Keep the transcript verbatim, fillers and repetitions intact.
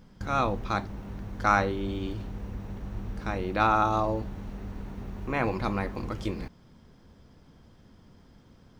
ข้าวผัดไก่ไข่ดาวแม่ผมทำอะไรผมก็กินนะ